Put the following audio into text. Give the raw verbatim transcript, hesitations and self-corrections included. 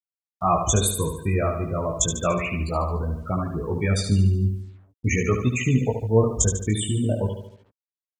A přesto F I A vydala před dalším závodem v Kanadě objasnění, že dotyčný otvor předpisům neodpovídá.